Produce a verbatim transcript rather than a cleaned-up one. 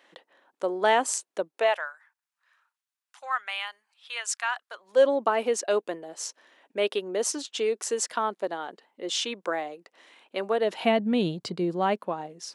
The less, the better. Poor man, he has got but little by his openness, making Missus Jewkes his confidant, as she bragged, and would have had me to do likewise.